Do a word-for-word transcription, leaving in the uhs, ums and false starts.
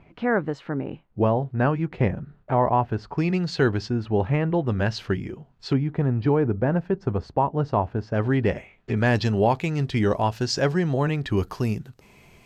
care of this for me? Well, now you can. Our office cleaning services will handle the mess for you, so you can enjoy the benefits of a spotless office every day. Imagine walking into your office every morning to a clean,